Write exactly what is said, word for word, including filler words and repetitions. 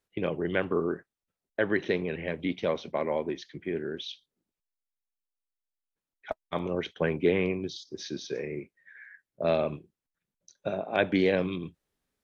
you know, remember everything and have details about all these computers. Commodore's playing games. This is a um, uh, I B M